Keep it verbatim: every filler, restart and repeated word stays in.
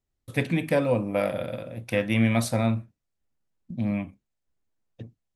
تكنيكال ولا أكاديمي مثلا؟ مم.